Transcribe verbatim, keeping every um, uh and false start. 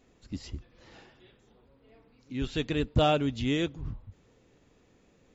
Esqueci. E o secretário Diego,